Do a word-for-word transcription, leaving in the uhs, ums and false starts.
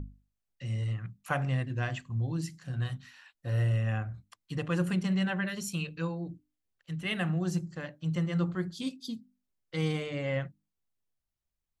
é, familiaridade com a música, né? É, e depois eu fui entender, na verdade, assim, eu entrei na música entendendo por que que é,